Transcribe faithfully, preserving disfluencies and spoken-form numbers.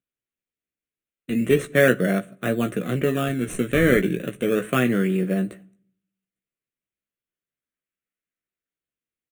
In this paragraph, I want to underline the severity of the refinery event.